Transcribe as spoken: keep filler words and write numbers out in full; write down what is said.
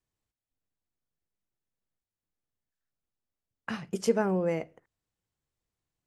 あ、一番上。